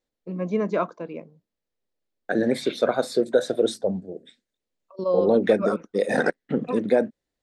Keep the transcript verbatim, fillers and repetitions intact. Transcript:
المدينة دي أكتر يعني. انا نفسي بصراحه الصيف ده اسافر اسطنبول. والله الله، حلو بجد. قوي. بجد